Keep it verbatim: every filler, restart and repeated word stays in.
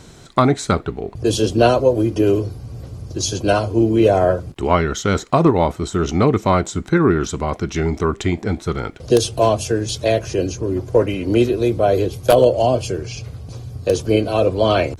Unacceptable. This is not what we do. This is not who we are. Dwyer says other officers notified superiors about the June thirteenth incident. This officer's actions were reported immediately by his fellow officers as being out of line.